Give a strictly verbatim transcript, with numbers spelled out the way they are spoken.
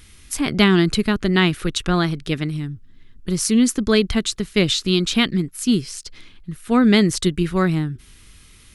sat down and took out the knife which Bella had given him. But as soon as the blade touched the fish, the enchantment ceased, and four men stood before him.